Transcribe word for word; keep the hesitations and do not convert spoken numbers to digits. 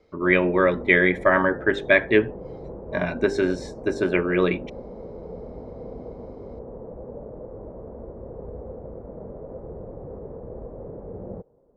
real world dairy farmer perspective, uh, this is this is a really